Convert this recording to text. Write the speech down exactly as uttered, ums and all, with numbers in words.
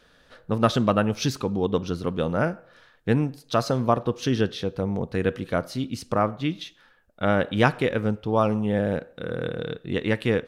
No w naszym badaniu wszystko było dobrze zrobione, więc czasem warto przyjrzeć się temu, tej replikacji i sprawdzić, jakie ewentualnie, jakie